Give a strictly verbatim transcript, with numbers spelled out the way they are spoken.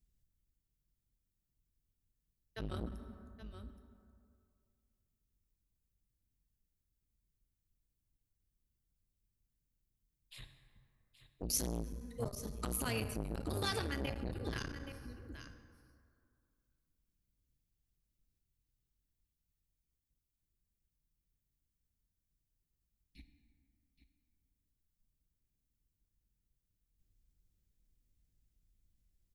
Tamam, tamam. Yoksa, yoksa asla yetmiyor. Ama bazen ben de yapıyorum da. Ben de yapıyorum da.